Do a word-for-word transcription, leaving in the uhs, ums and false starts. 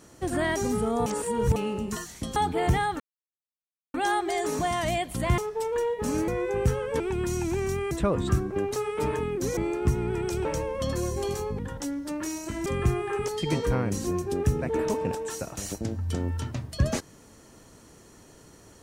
seconds of sleep. Talking of rum is where it's at. Mm-hmm. Toast. It's a good times and that coconut stuff.